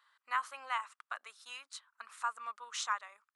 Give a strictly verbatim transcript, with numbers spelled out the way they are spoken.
Nothing left but the huge, unfathomable shadow